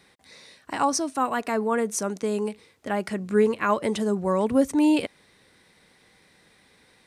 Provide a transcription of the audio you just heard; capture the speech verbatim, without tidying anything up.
I also felt like I wanted something that I could bring out into the world with me.